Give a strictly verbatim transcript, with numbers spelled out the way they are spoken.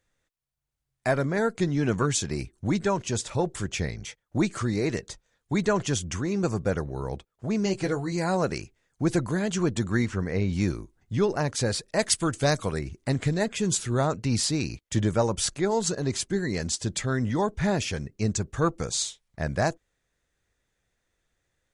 At American University, we don't just hope for change, we create it. We don't just dream of a better world, we make it a reality. With a graduate degree from A U, you'll access expert faculty and connections throughout D C to develop skills and experience to turn your passion into purpose. And that